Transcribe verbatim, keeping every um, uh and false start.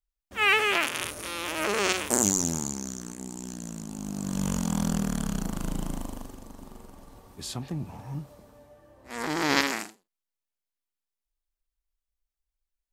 Is something wrong?